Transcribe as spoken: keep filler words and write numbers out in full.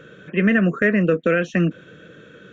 Primera mujer en doctorarse en